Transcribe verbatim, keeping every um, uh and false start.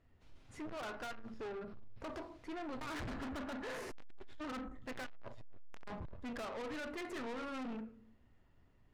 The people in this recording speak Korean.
친구 약간 그 톡톡 튀는구나. 약간 그러니까 어디로 튈지 모르는